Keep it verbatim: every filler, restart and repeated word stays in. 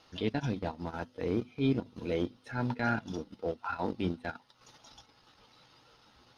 唔記得去油麻地熙龍里參加緩步跑練習